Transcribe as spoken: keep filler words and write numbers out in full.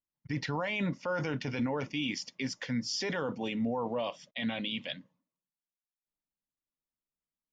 The terrain further to the northeast is considerably more rough and uneven.